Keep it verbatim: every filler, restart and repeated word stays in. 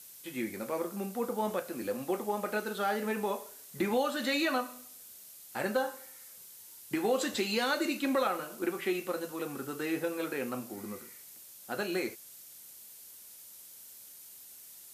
ജീവിക്കുന്നത്. അപ്പോൾ അവർക്ക് മുമ്പോട്ട് പോകാൻ പറ്റുന്നില്ല. മുമ്പോട്ട് പോകാൻ പറ്റാത്തൊരു സാഹചര്യം വരുമ്പോൾ ഡിവോഴ്സ് ചെയ്യണം. അതെന്താ? ഡിവോഴ്സ് ചെയ്യാതിരിക്കുമ്പോഴാണ് ഒരുപക്ഷെ ഈ പറഞ്ഞതുപോലെ മൃതദേഹങ്ങളുടെ എണ്ണം കൂടുന്നത്. അതല്ലേ